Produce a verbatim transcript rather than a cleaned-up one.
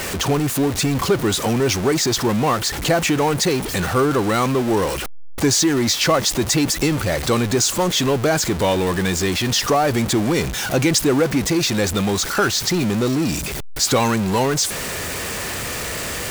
The twenty fourteen Clippers owner's racist remarks captured on tape and heard around the world. The series charts the tape's impact on a dysfunctional basketball organization striving to win against their reputation as the most cursed team in the league. Starring Lawrence